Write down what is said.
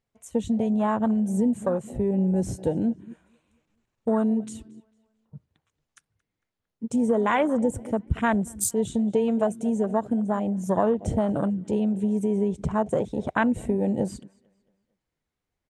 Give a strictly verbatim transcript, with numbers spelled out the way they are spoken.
zwischen den Jahren sinnvoll fühlen müssten. Und diese leise Diskrepanz zwischen dem, was diese Wochen sein sollten und dem, wie sie sich tatsächlich anfühlen, ist